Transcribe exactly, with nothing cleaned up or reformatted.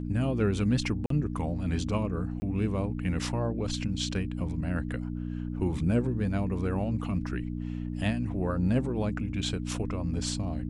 Now there is a Mister Bundercall and his daughter who live out in a far western state of America, who've never been out of their own country, and who are never likely to set foot on this side.